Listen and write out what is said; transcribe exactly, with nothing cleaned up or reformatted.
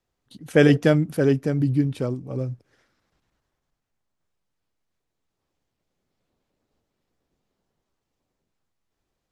Felekten felekten bir gün çal falan.